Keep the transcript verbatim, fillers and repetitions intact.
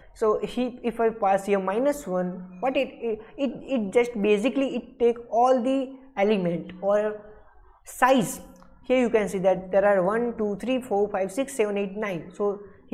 So he, if I pass here minus one, what it, it it it just basically it take all the element or size. Here you can see that there are one, two, three, four, five, six, seven, eight, nine. So